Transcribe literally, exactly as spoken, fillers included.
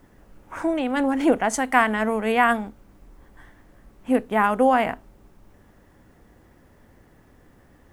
พรุ่งนี้มันวันหยุดราชการนะรู้หรือยังหยุดยาวด้วยอ่ะ